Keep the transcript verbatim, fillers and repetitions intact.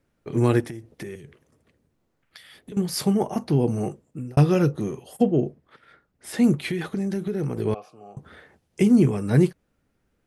生まれていって、でもその後はもう長らく、ほぼせんきゅうひゃくねんだいぐらいまでは、その絵には何か